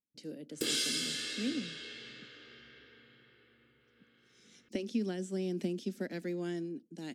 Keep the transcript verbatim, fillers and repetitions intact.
to a discussion with me. Thank you, Leslie, and thank you for everyone that